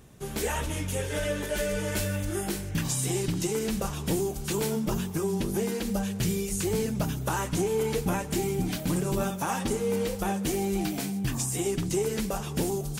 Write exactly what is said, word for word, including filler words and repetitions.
September, October, November, December, party, party, we know a party, party. September, October.